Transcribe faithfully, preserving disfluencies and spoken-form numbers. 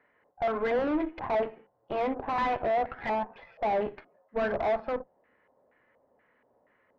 A rain-type anti-aircraft sight was also